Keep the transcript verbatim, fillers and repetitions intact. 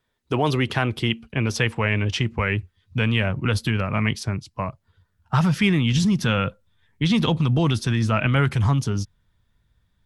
the ones we can keep in a safe way, in a cheap way, then yeah, let's do that. That makes sense. But I have a feeling you just need to, you just need to open the borders to these like American hunters.